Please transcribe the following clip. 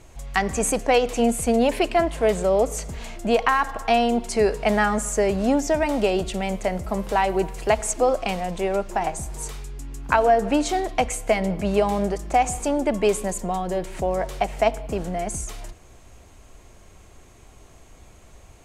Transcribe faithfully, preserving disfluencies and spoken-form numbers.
Anticipating significant results, the app aimed to enhance user engagement and comply with flexible energy requests. Our vision extends beyond testing the business model for effectiveness